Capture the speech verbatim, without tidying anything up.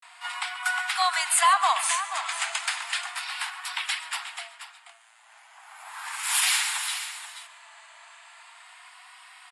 ¡Comenzamos!